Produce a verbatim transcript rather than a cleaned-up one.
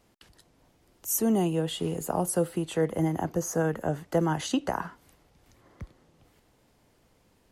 Tsuneyoshi is also featured in an episode of Demashita!